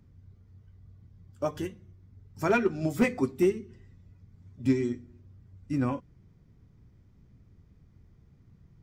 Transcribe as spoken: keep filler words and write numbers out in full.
Ok? Voilà le mauvais côté de, you know,